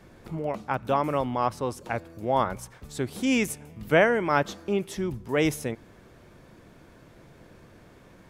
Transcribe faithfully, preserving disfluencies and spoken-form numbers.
more abdominal muscles at once. So he's very much into bracing.